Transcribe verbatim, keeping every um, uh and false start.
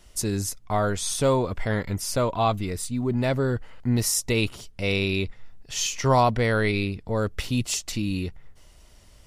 are so apparent and so obvious. You would never mistake a strawberry or a peach tea